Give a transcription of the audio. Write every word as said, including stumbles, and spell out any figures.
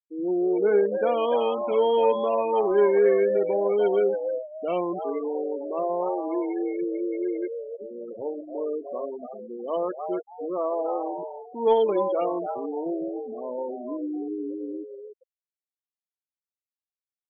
Rolling down to Maui, boys, down to Maui. Homeward bound from the Arctic ground, rolling down to Maui.